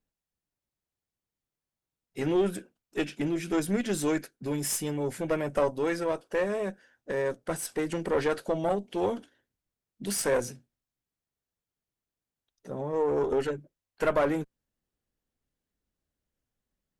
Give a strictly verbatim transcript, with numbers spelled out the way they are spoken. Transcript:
E no, e no de dois mil e dezoito, do Ensino Fundamental dois, eu até é, participei de um projeto como autor do SESI. Então, eu, eu já trabalhei